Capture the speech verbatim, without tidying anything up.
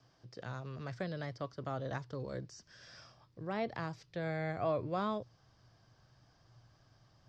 Um, my friend and I talked about it afterwards. Right after, or while